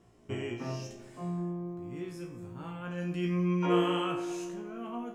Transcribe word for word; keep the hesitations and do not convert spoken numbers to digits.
Wir warnen die Maske